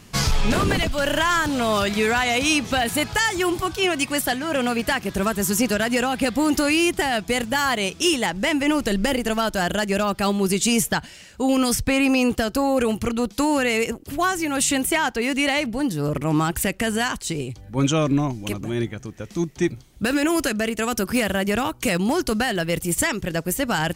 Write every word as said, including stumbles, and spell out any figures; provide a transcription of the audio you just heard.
Non me ne vorranno gli Uriah Heep. Se taglio un pochino di questa loro novità che trovate sul sito radio rock punto it per dare il benvenuto e il ben ritrovato a Radio Rock a un musicista, uno sperimentatore, un produttore, quasi uno scienziato, io direi buongiorno Max Casacci. Buongiorno, buona che domenica a tutti e a tutti. Benvenuto e ben ritrovato qui a Radio Rock, è molto bello averti sempre da queste parti